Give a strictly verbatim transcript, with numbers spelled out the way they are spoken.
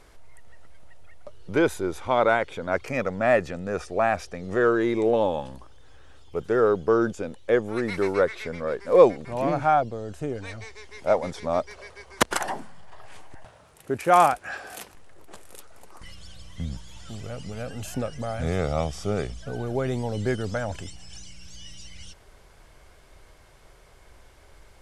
This is hot action. I can't imagine this lasting very long. But there are birds in every direction right now. Oh, a lot of high birds here now. That one's not. Good shot. Hmm. Ooh, that, that one snuck by. Yeah, I'll see. So we're waiting on a bigger bounty.